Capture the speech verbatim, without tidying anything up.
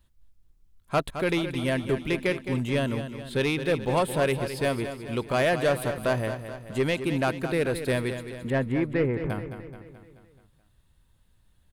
ਹੱਥਕੜੀ ਦੀਆਂ ਡੁਪਲੀਕੇਟ ਕੁੰਜੀਆਂ ਨੂੰ ਸਰੀਰ ਦੇ ਬਹੁਤ ਸਾਰੇ ਹਿੱਸਿਆਂ ਵਿੱਚ ਲੁਕਾਇਆ ਜਾ ਸਕਦਾ ਹੈ, ਜਿਵੇਂ ਕਿ ਨੱਕ ਦੇ ਰਸਤਿਆਂ ਵਿੱਚ ਜਾਂ ਜੀਭ ਦੇ ਹੇਠਾਂ।